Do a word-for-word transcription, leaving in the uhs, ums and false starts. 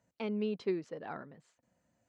"And me too," said Aramis.